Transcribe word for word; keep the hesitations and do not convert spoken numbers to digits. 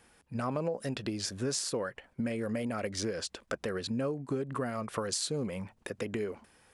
Nominal entities of this sort may or may not exist, but there is no good ground for assuming that they do.